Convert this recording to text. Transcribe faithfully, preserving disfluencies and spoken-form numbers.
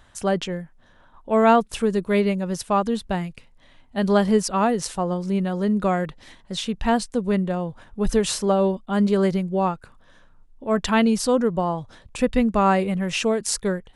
his ledger, or out through the grating of his father's bank, and let his eyes follow Lena Lingard as she passed the window with her slow, undulating walk, or Tiny Soderball tripping by in her short skirt,